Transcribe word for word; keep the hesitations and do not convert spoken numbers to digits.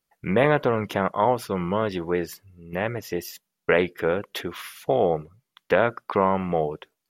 Megatron can also merge with Nemesis Breaker to form Darkground Mode.